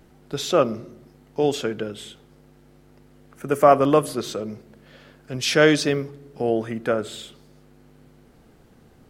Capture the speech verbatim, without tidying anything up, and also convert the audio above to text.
the Son also does. For the Father loves the Son and shows him all he does.